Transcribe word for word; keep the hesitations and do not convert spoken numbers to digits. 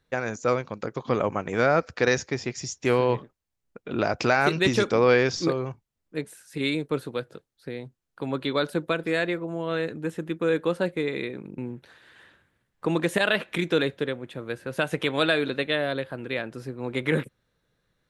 han estado en contacto con la humanidad? ¿Crees que sí existió sí. la Sí, de Atlantis y hecho, todo me- eso? ex- sí, por supuesto, sí. Como que igual soy partidario como de, de ese tipo de cosas que mm, como que se ha reescrito la historia muchas veces. O sea, se quemó la biblioteca de Alejandría, entonces como que creo que